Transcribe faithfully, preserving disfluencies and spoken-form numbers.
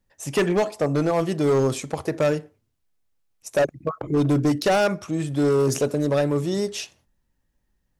C'est quel joueur qui t'a donné envie de supporter Paris? C'était à l'époque de Beckham, plus de Zlatan Ibrahimovic.